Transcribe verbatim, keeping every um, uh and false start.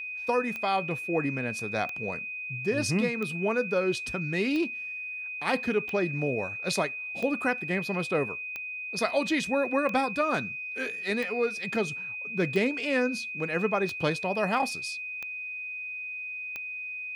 thirty-five to forty minutes at that point. This mm-hmm. game is one of those, to me, I could have played more. It's like, holy crap, the game's almost over. It's like, oh, geez, we're, we're about done. And it was because the game ends when everybody's placed all their houses.